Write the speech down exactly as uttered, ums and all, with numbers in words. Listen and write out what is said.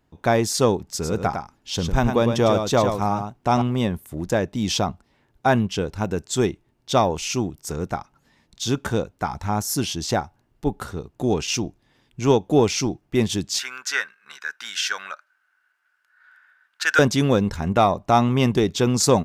该受责打，审判官就要叫他当面伏在地上，按着他的罪照数责打，只可打他四十下，不可过数。若过数，便是轻贱你的弟兄了。这段经文谈到，当面对争讼